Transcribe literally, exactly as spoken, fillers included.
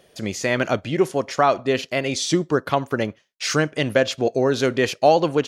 sesame salmon, a beautiful trout dish, and a super comforting shrimp and vegetable orzo dish, all of which